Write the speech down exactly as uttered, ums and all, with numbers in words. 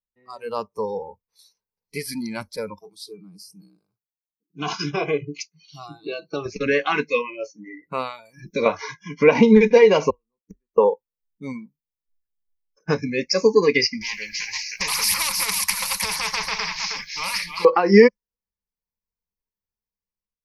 あれだと、ディズニーになっちゃうのかもしれないですね。はい。いや、多分それあると思いますね。はい。とか、フライングタイダーソンと、うん。めっちゃ外の景色見えるんですよ。あ、いう